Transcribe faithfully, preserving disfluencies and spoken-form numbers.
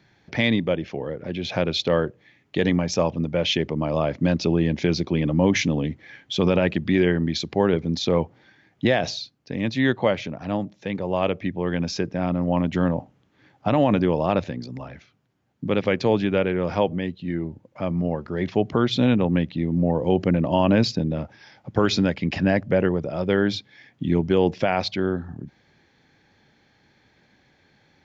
pay anybody for it. I just had to start getting myself in the best shape of my life, mentally and physically and emotionally, so that I could be there and be supportive. And so, yes, to answer your question, I don't think a lot of people are going to sit down and want to journal. I don't want to do a lot of things in life. But if I told you that it'll help make you a more grateful person, it'll make you more open and honest and a, a person that can connect better with others, you'll build faster,